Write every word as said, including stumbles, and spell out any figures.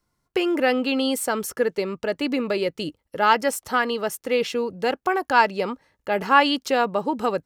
पिङ्गरङ्गिणी संस्कृतिं प्रतिबिम्बयति, राजस्थानीवस्त्रेषु दर्पणकार्यं, कढ़ाई च बहु भवति।